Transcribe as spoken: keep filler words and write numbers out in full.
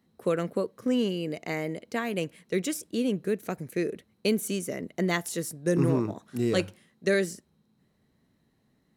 quote unquote clean and dieting. They're just eating good fucking food in season. And that's just the normal. Mm-hmm. Yeah. Like there's,